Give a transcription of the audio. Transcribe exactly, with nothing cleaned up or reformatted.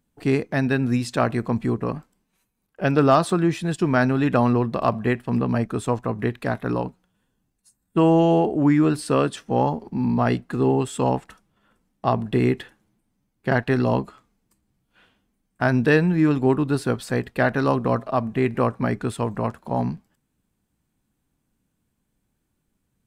OK, and then restart your computer. And the last solution is to manually download the update from the Microsoft Update Catalog. So we will search for Microsoft Update Catalog. And then we will go to this website, catalog dot update dot microsoft dot com.